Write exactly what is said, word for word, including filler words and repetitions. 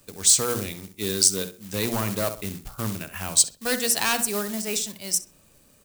that we're serving is that they wind up in permanent housing. Burgess adds the organization is